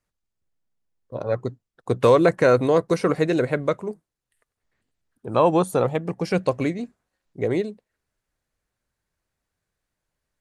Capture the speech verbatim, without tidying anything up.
انا كنت كنت اقول لك نوع الكشري الوحيد اللي بحب اكله، اللي هو بص انا بحب الكشري التقليدي. جميل.